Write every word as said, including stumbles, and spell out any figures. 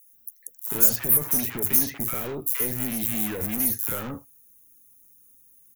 La seva funció principal és dirigir i administrar